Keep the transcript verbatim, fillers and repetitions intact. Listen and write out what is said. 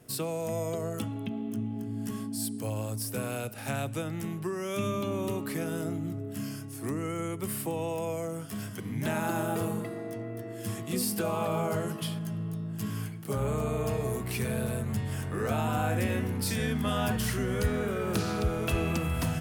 Sore spots that haven't broken through before, but now you start poking right into my truth.